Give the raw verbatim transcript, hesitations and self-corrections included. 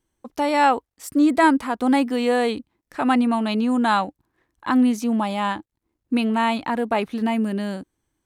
सप्तायाव स्नि दान थाद'नाय गैयै खामानि मावनायनि उनाव आंनि जिउमाया मेंनाय आरो बायफ्लेनाय मोनो।